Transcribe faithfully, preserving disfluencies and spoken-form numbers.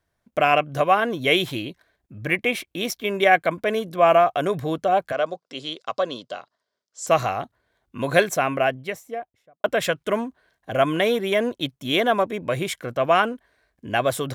प्रारब्धवान् यैः British east इण्डियाकम्पनीद्वारा अनुभूता करमुक्तिः अपनीता, सः मुघल्साम्राज्यस्य शपथशत्रुं रम्नैरियन् इत्येनमपि बहिष्कृतवान्, नवसुधारणानि